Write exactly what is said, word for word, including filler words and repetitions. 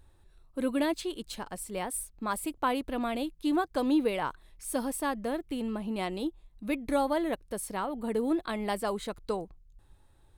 रुग्णाची इच्छा असल्यास, मासिक पाळीप्रमाणे किंवा कमी वेळा, सहसा दर तीन महिन्यांनी, विथड्रॉवल रक्तस्राव घडवून आणला जाऊ शकतो.